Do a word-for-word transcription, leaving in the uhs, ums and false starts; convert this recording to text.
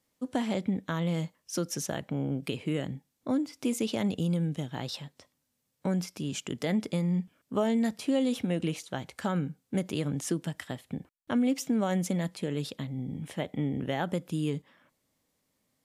Superhelden alle sozusagen gehören und die sich an ihnen bereichert. Und die StudentInnen wollen natürlich möglichst weit kommen mit ihren Superkräften. Am liebsten wollen sie natürlich einen fetten Werbedeal.